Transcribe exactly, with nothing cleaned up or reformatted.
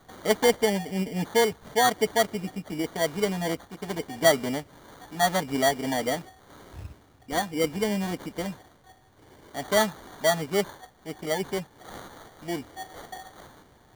Este este un, un sol foarte, foarte dificil, este argilă nenorocită, se vede, galbenă, mai argila, grenada, da? E argilă nenorocită, așa, dar în jos, este la uite, bun.